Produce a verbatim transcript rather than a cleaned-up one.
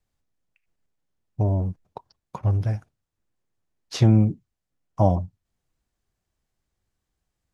어, 그런데 지금, 어,